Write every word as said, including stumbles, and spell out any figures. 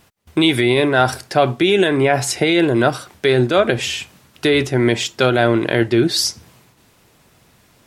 Ní bhíonn ach tá bílean neamhshéalanach béal dorais, d'fhéadfaimid dul ann ar dtús.